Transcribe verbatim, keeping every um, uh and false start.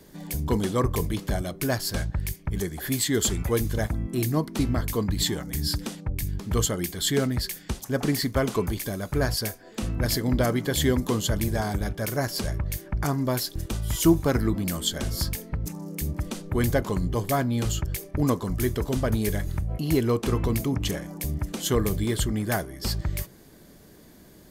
Comedor con vista a la plaza. El edificio se encuentra en óptimas condiciones. Dos habitaciones, la principal con vista a la plaza, la segunda habitación con salida a la terraza, ambas súper luminosas. Cuenta con dos baños, uno completo con bañera y el otro con ducha. Solo diez unidades.